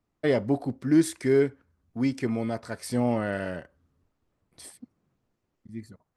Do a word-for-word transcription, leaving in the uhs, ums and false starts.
Il y a beaucoup plus que, oui, que mon attraction euh, physique.